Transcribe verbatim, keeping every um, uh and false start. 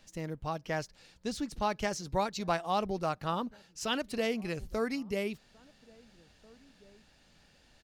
Standard Podcast. This week's podcast is brought to you by Audible dot com. Sign up today and get a thirty-day